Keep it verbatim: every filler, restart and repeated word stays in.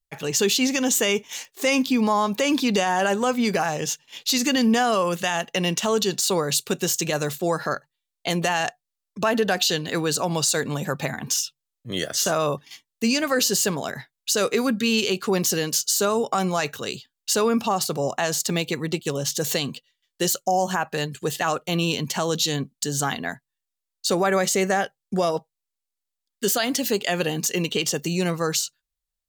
Exactly. So she's going to say, thank you, Mom. Thank you, Dad. I love you guys. She's going to know that an intelligent source put this together for her, and that by deduction, it was almost certainly her parents. Yes. So the universe is similar. So it would be a coincidence so unlikely, so impossible as to make it ridiculous to think this all happened without any intelligent designer. So why do I say that? Well, the scientific evidence indicates that the universe